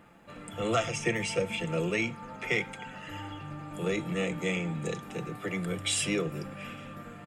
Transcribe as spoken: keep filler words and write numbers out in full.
The last interception, a late pick late in that game that, that pretty much sealed it.